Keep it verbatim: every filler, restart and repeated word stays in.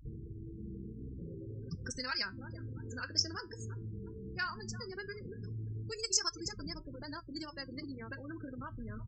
Kız seni var ya. Kızın arkadaşların var mı kız? Ya ama cidden ya ben böyle... Bu yine bir şey hatırlayacak da neye bakıyor? Ben ne yaptım? Ne cevap verdim? Ne bileyim ya? Ben onu mu kırdım? Ne yaptım ya?